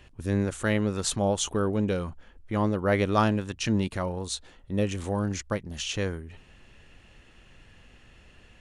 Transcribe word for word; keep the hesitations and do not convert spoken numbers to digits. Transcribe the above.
Within the frame of the small square window, beyond the ragged line of the chimney cowls, an edge of orange brightness showed.